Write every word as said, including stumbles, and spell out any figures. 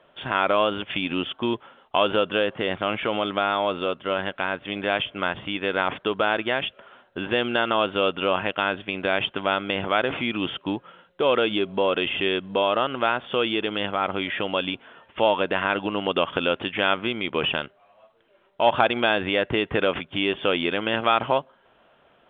سرآز فیروزکوه، آزادراه تهران شمال و آزادراه قزوین رشت مسیر رفت و برگشت. ضمناً آزادراه قزوین رشت و محور فیروزکوه دارای بارش باران و سایر محورهای شمالی فاقد هر گونه مداخلات جوی می باشند. آخرین وضعیت ترافیکی سایر محورها: